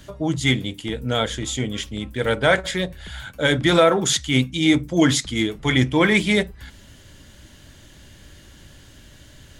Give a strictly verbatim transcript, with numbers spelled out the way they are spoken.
удзельнікі нашай сённяшняй перадачы, беларускія і польскія палітолагі